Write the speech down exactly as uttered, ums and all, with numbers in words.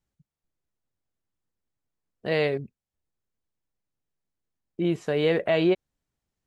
É, isso, aí é, aí